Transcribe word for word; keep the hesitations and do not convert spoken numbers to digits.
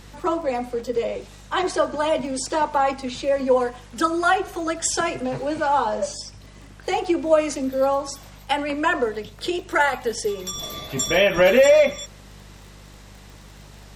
program for today. I'm so glad you stopped by to share your delightful excitement with us. Thank you, boys and girls, and remember to keep practicing. Keep band ready.